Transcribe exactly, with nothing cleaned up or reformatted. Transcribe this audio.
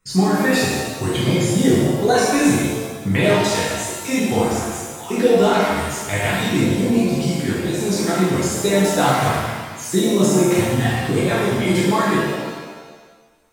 It's more efficient, which makes you less busy. Mail checks, invoices, legal documents, and everything you need to keep your business running with Stamps dot com. Seamlessly connect with every major market.